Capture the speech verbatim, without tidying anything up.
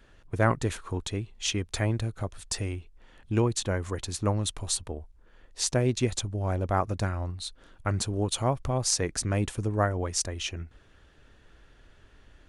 Without difficulty, she obtained her cup of tea, loitered over it as long as possible, stayed yet a while about the downs, and towards half past six made for the railway station.